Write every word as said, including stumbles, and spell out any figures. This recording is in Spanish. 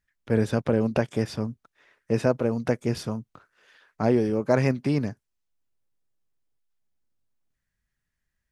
Pero esa pregunta, ¿qué son? Esa pregunta, ¿qué son? Ah, yo digo que Argentina.